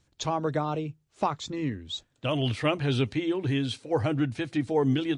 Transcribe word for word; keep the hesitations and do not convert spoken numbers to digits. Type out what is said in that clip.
Tom Rigotti, Fox News. Donald Trump has appealed his four hundred fifty-four million